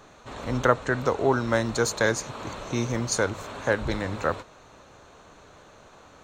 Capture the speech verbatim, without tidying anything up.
interrupted the old man just as he himself had been interrupted.